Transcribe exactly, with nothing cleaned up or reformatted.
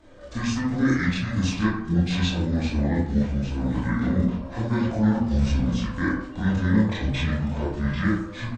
필수적으로 에이치디 디스크의 오칠 사공을 사용하는 보통 사용자들의 경우 한 가지 컬러를 분석했을 때 분명히는 전체 그 카트리지의